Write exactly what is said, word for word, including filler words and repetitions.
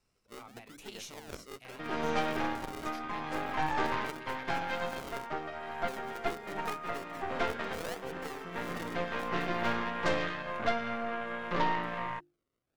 uh, meditations. And